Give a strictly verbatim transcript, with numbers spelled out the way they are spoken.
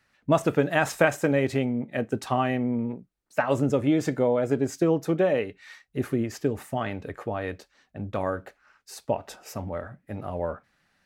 must have been as fascinating at the time, thousands of years ago, as it is still today, if we still find a quiet and dark spot somewhere in our